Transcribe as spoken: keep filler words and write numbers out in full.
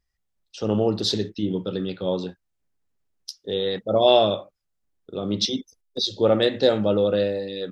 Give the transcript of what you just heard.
sono molto selettivo per le mie cose. Eh, però l'amicizia sicuramente è un valore